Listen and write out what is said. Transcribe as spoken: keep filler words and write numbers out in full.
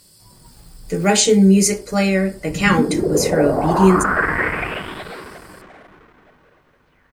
The Russian music player, the Count, was her obedient